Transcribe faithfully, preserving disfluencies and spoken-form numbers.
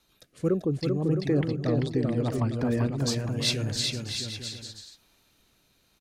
fueron continuamente derrotados debido a la falta de armas y municiones.